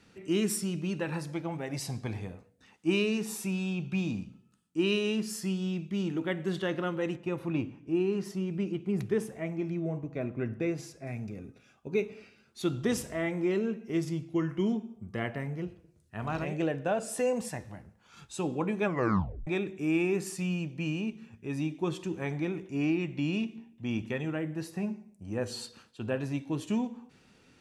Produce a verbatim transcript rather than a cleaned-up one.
A C B, that has become very simple here. A C B, A C B, look at this diagram very carefully. A C B, it means this angle you want to calculate, this angle. Okay, so this angle is equal to that angle. Am I right? Angle at the same segment. So what you can learn? Angle A C B is equals to angle A D B. Can you write this thing? Yes. So that is equals to